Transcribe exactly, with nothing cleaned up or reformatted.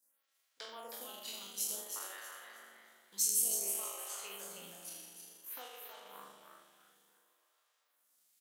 De hade fått honom till största. Och så säger han till dem hela tiden. Följ fram.